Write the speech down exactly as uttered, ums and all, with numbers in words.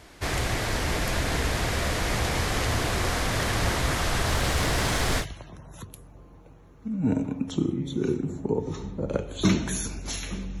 One, two, three, four, five, six.